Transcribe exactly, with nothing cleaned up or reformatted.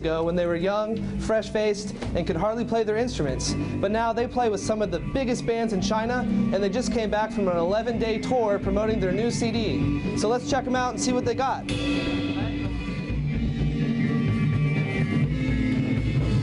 ago when they were young, fresh-faced, and could hardly play their instruments. But now they play with some of the biggest bands in China, and they just came back from an eleven day tour promoting their new C D. So let's check them out and see what they got.